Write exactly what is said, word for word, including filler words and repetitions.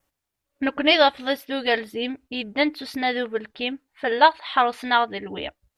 Nekni d afḍis d ugelzim, yeddan d tussna d ubelkim, fell-aɣ teḥreṣ-nneɣ d lwi.